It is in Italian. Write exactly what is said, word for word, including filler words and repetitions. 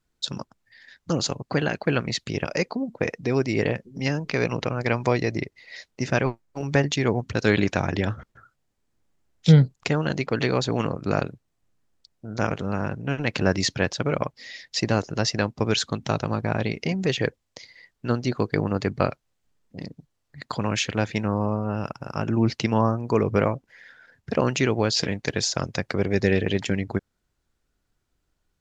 Insomma, non lo so, quella- quello mi ispira. E comunque devo dire, mi è anche venuta una gran voglia di, di fare un un bel giro completo dell'Italia, Mm. che è una di quelle cose, uno la- la- la- non è che la disprezza, però si dà, la si dà un po' per scontata magari. E invece non dico che uno debba eh, conoscerla fino a- all'ultimo angolo, però, però un giro può essere interessante anche per vedere le regioni in cui